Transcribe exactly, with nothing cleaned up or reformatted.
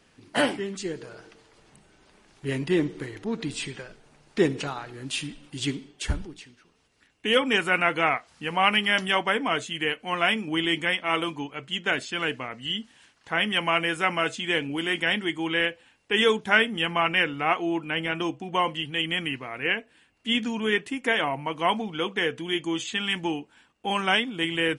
边界的缅甸北部地区的电炸园区已经全部清除。တရုတ်နယ်စပ်နာကမြန်မာနိုင်ငံမြောက်ပိုင်းမှာရှိတဲ့ online ငွေလိမ်ဂိုင်းအားလုံးကိုအပြစ်ဒဏ်ရှင်းလိုက်ပါပြီ။ထိုင်းမြန်မာနယ်စပ်မှာရှိတဲ့ငွေလိမ်ဂိုင်းတွေကိုလည်းတရုတ်ထိုင်းမြန်မာနဲ့လာအိုနိုင်ငံတို့ပူးပေါင်းပြီးနှိမ်နင်းနေပါတယ်။ပြည်သူတွေထိခိုက်အောင်မကောင်းမှုလုပ်တဲ့သူတွေကိုရှင်းလင်းဖို့ online လိမ်လည်